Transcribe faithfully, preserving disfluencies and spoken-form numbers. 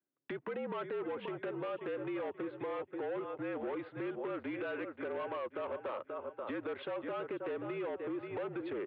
ટિપ્પણી માટે વોશિંગ્ટનમાં તેમની ઓફિસમાં કોલ્સને વોઇસમેલ પર રીડાયરેક્ટ કરવામાં આવતા હતા, જે દર્શાવતા કે તેમની ઓફિસ બંધ છે.